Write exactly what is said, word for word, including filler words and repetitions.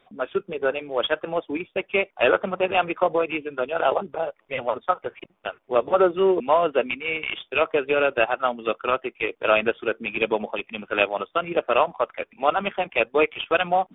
مسعود میدانیم موشت ما سوئیس که ایالات متحده آمریکا باید این زندانیان اول به افغانستان تسلیم کنند و بعد از او ما زمینه اشتراک زیاد در هر نوع مذاکراتی که در آینده صورت میگیره با مخالفین مثل افغانستان را فراهم خواهد کرد. ما نمیخوایم که اتباع کشور ما